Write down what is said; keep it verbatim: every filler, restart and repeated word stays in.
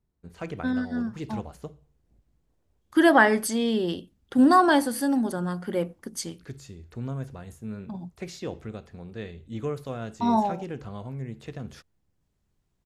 사기 많이 당하거든. 음, 혹시 어. 들어봤어? 그랩 알지? 동남아에서 쓰는 거잖아, 그랩. 그치? 그치. 동남아에서 많이 쓰는 어. 택시 어플 같은 건데 이걸 써야지 어. 사기를 당할 확률이 최대한 줄.